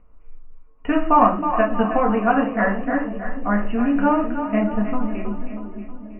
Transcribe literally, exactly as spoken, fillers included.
Two fonts that support the other characters are Junico and Tesuji.